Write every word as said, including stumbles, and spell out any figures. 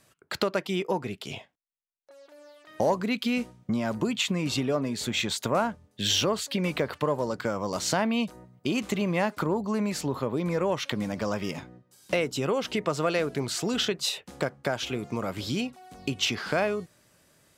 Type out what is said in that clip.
Кто такие огрики? Огрики – необычные зеленые существа с жесткими, как проволока, волосами и тремя круглыми слуховыми рожками на голове. Эти рожки позволяют им слышать, как кашляют муравьи и чихают